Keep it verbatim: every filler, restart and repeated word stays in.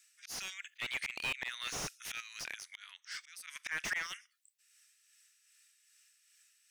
episode, and you can email us those as well. We also have a Patreon.